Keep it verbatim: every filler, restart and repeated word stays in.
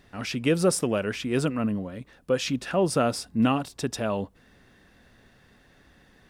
Now, she gives us the letter. She isn't running away, but she tells us not to tell